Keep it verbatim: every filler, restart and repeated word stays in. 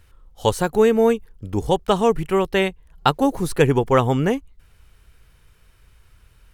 সঁচাকৈয়ে মই দুসপ্তাহৰ ভিতৰতে আকৌ খোজ কাঢ়িব পৰা হ'মনে?